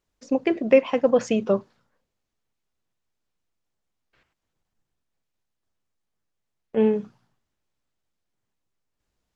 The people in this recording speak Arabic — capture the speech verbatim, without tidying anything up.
بس ممكن تبدأي بحاجة بسيطة. امم